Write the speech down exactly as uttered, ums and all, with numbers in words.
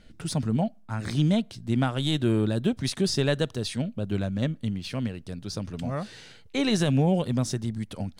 tout simplement un remake des Mariés de la deux, puisque c'est l'adaptation bah, de la même émission américaine, tout simplement. Voilà. Et Les Amours, eh ben, ça débute en